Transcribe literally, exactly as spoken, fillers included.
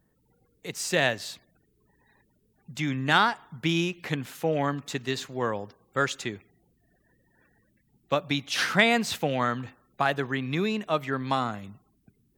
It says, do not be conformed to this world. Verse two. But be transformed by the renewing of your mind,